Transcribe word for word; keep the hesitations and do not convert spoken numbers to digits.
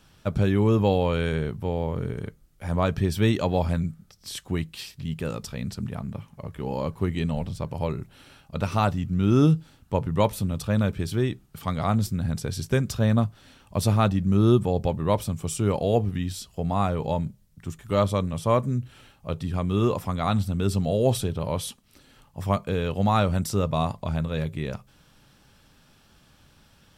en periode, hvor, øh, hvor øh, han var i P S V, og hvor han skulle ikke lige gad at træne som de andre, og, gjorde, og kunne ikke indordne sig på holdet. Og der har de et møde, Bobby Robson er træner i P S V, Frank Arnesen er hans assistenttræner, og så har de et møde, hvor Bobby Robson forsøger at overbevise Romario om, du skal gøre sådan og sådan, og de har møde, og Frank Arnesen er med som oversætter også. Og fra, øh, Romario, han sidder bare, og han reagerer.